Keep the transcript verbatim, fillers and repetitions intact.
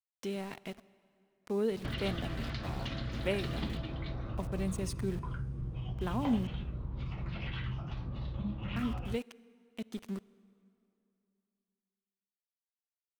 det er, at både elefanterne og hvaler, og for den sags skyld flagermus, langt væk, at de kan